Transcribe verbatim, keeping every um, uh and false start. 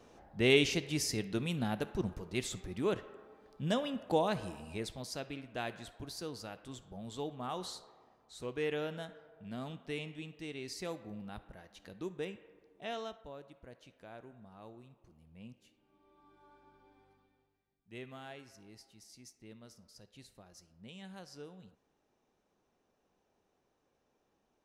deixa de ser dominada por um poder superior, não incorre em responsabilidades por seus atos bons ou maus, soberana, não tendo interesse algum na prática do bem, ela pode praticar o mal impunemente. Demais, estes sistemas não satisfazem nem a razão